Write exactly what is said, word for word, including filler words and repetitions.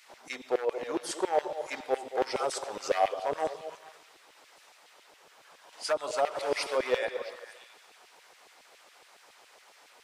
i po ljudskom i po božanskom zakonu, samo zato što je